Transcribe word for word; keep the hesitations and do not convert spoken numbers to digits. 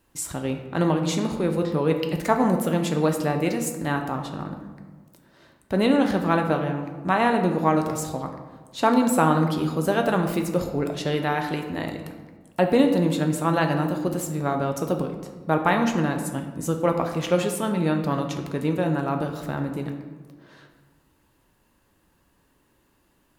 מסחרי. אנו מרגישים מחויבות להוריד את קו המוצרים של ווסט לאדידס מהאתר שלנו. פנינו לחברה לברר מה יעלה בגורל אותה סחורה. שם נמסר לנו כי היא חוזרת על המפיץ בחול אשר ידע איך להתנהל איתה. על פי נתונים של המשרד להגנת איכות הסביבה בארצות הברית, ב-אלפיים שמונה עשרה נזרקו לפח כ-שלושה עשר מיליון טונות של בגדים והנעלה ברחבי המדינה.